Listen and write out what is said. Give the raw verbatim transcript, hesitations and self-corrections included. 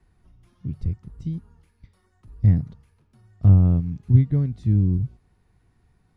We take the t, and um, we're going to